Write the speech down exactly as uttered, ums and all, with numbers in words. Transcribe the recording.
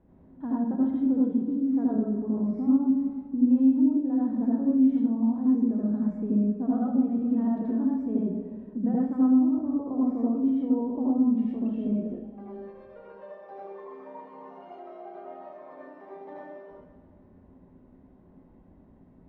از بخش صدای خراسان مهمون لحظه های شما عزیزان هستیم و امید که هر جا هستید در سلامت و آسایش و آرامش باشید.